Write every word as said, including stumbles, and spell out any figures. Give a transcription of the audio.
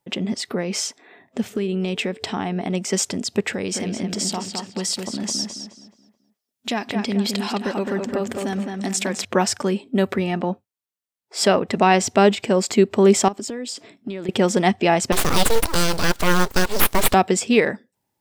in his grace. The fleeting nature of time and existence betrays him into soft wistfulness. Jack continues to hover over both of them and starts brusquely, no preamble. So, Tobias Budge kills two police officers, nearly kills an F B I special agent, and after all, the stop is here.